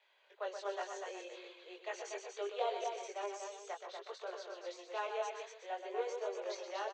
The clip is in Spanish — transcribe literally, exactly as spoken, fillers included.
cuáles son las eh, eh, casas editoriales que se dan cita, por supuesto, a las universitarias, las de nuestra universidad,